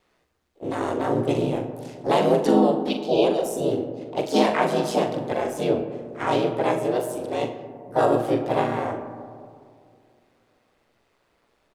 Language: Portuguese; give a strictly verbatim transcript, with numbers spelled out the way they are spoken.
na, na Hungria. Lá é muito pequeno, assim. É que a, a gente é do Brasil, aí o Brasil, assim, né? Quando eu fui pra